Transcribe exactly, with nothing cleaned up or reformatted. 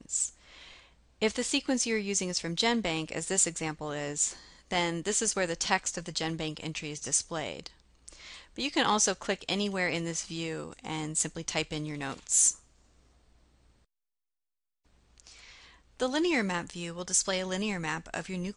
sequence. If the sequence you're using is from GenBank, as this example is, then this is where the text of the GenBank entry is displayed. But you can also click anywhere in this view and simply type in your notes. The linear map view will display a linear map of your new